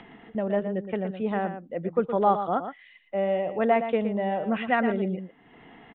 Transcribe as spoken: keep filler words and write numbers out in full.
ولازم نتكلم فيها بكل طلاقة، ولكن راح نعمل